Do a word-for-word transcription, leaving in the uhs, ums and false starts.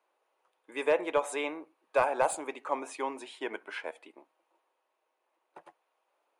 Wir werden jedoch sehen, daher lassen wir die Kommission sich hiermit beschäftigen.